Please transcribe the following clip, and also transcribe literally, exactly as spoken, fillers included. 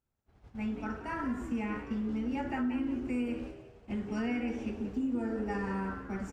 la importancia que inmediatamente el Poder Ejecutivo, la